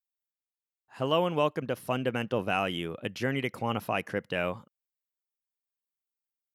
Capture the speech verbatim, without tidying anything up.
Hello and welcome to Fundamental Value, a journey to quantify crypto.